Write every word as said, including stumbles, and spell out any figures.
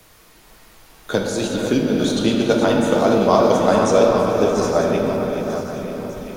Könnte sich die Filmindustrie bitte ein für alle Mal auf ein Seitenverhältnis einigen?